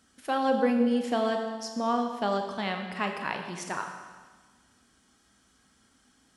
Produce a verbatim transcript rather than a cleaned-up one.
Fella bring me fella small fella clam kai kai, he stopped.